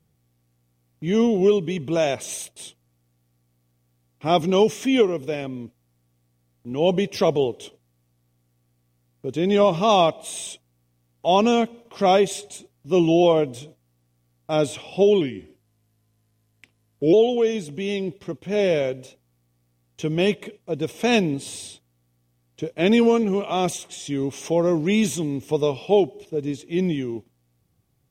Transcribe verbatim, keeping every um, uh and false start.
You will be blessed. Have no fear of them, nor be troubled. But in your hearts honor Christ the Lord as holy, always being prepared to make a defense to anyone who asks you for a reason for the hope that is in you,